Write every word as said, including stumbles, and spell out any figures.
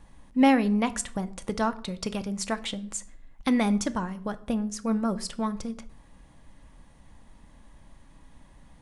Mary next went to the doctor to get instructions, and then to buy what things were most wanted.